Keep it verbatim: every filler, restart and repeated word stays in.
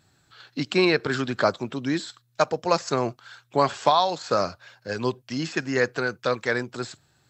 E quem é prejudicado com tudo isso? A população, com a falsa é, notícia de estão é, querendo transpor